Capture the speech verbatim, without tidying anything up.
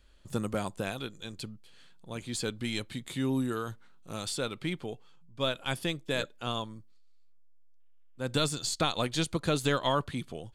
Nothing about that, and, and to, like you said, be a peculiar uh, set of people. But I think that um, that doesn't stop. Like, just because there are people